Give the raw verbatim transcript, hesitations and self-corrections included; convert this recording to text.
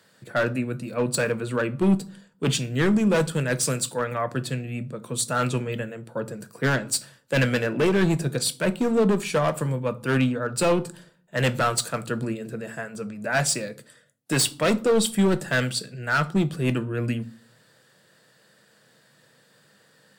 Icardi with the outside of his right boot, which nearly led to an excellent scoring opportunity, but Costanzo made an important clearance. Then a minute later, he took a speculative shot from about thirty yards out, and it bounced comfortably into the hands of Idasiak. Despite those few attempts, Napoli played really